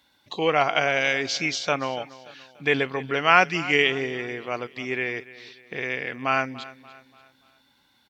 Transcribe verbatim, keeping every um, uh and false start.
ancora eh, esistano delle problematiche, eh, vale a dire eh, man-